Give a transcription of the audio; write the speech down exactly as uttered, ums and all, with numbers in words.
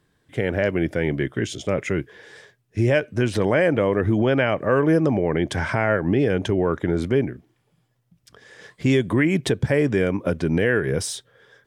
You can't have anything and be a Christian. It's not true. He had, there's a landowner who went out early in the morning to hire men to work in his vineyard. He agreed to pay them a denarius